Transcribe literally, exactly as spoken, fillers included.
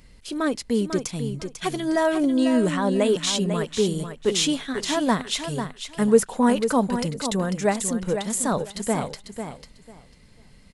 She might be detained. Heaven alone knew how late she might be, but she had her latchkey and was quite competent to undress and put herself to bed.